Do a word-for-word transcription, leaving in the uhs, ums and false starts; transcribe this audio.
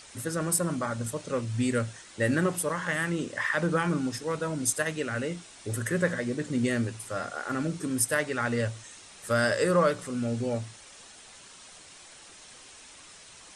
انفذها مثلا بعد فتره كبيره، لان انا بصراحه يعني حابب اعمل المشروع ده ومستعجل عليه، وفكرتك عجبتني جامد، فانا ممكن مستعجل عليها. فايه رايك في الموضوع؟